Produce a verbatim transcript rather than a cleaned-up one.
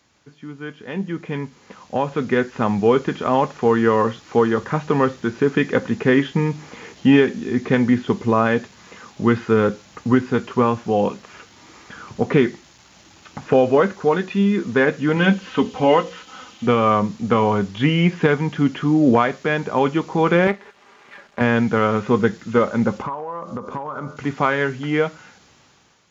usage, and you can also get some voltage out for your for your customer specific application. Here it can be supplied with a with a twelve volts. Okay, for voice quality, that unit supports the the G seven twenty-two wideband audio codec, and uh, so the the and the power the power amplifier here